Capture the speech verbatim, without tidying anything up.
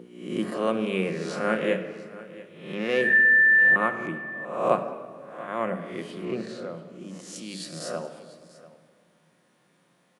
이 community may not be oh, I don't know if you think so. He sees himself